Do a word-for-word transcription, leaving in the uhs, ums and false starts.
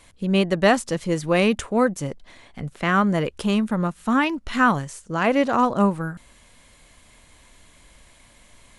He made the best of his way towards it, and found that it came from a fine palace lighted all over.